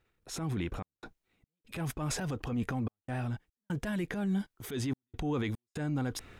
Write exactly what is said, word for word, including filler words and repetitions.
sans vous les prendre. Quand vous pensez à votre premier compte bancaire, là, dans le temps à l'école, là, vous faisiez vos dépôts avec vos cents dans la petite